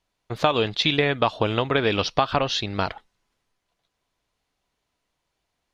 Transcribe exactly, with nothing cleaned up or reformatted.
Lanzado en Chile bajo el nombre de Los Pájaros Sin Mar.